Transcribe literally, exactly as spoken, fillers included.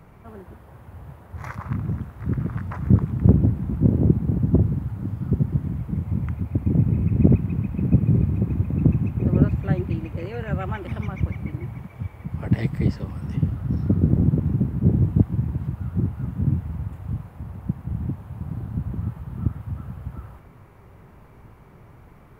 कैसा बंदी